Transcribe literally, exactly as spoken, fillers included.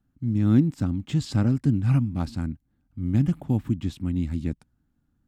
میٲنۍ ژم چھِ سرل تہٕ نرم باسان، مےٚ نہٕ خوفٕچ جسمٲنی حیت۔